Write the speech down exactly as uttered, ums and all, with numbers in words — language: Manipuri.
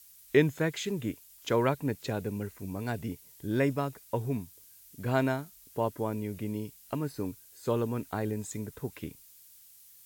ꯏꯟꯐꯦꯛꯁꯟꯒꯤ ꯆꯥꯎꯔꯥꯛꯅ ꯆꯥꯗ ꯃꯔꯐꯨ ꯃꯉꯥꯗꯤ ꯂꯩꯕꯥꯛ ꯑꯍꯨꯝ ꯘꯥꯅꯥ, ꯄꯥꯄꯨꯋꯥ ꯅ꯭ꯌꯨ ꯒꯤꯅꯤ ꯑꯃꯁꯨꯡ ꯁꯣꯂꯣꯃꯣꯟ ꯑꯥꯏꯂꯦꯟꯗꯁꯤꯡꯗ ꯊꯣꯛꯈꯤ꯫